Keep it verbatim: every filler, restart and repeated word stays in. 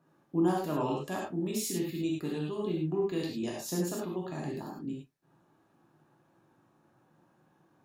Un'altra volta un missile finì per errore in Bulgaria senza provocare danni.